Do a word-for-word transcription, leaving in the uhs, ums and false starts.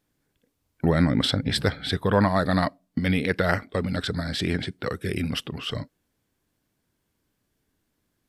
luennoimassa niistä. Se korona-aikana meni etätoiminnaksi, mä en siihen sitten oikein innostunut. Se on